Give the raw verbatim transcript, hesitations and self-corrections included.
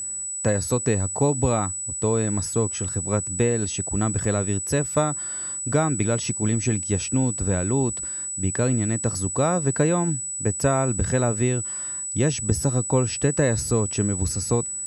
טייסות הקוברה, אותו מסוק של חברת בל שכונה בחיל האוויר צפה, גם בגלל שיקולים של התיישנות ועלות, בעיקר ענייני תחזוקה, וכיום בצה"ל, בחיל האוויר, יש בסך הכל שתי טייסות שמבוססות